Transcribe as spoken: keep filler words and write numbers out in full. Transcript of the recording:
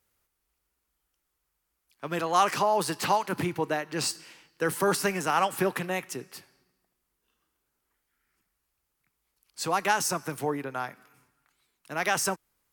I made a lot of calls to talk to people that just, their first thing is, I don't feel connected. So I got something for you tonight. And I got something